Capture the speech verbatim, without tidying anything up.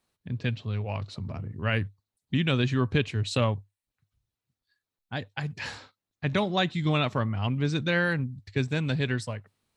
intentionally walk somebody, right? You know this, you were a pitcher. So I, I, I don't like you going out for a mound visit there, and because then the hitter's like,